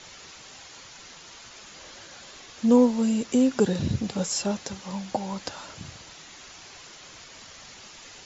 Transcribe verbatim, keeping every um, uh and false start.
новые игры двадцатого года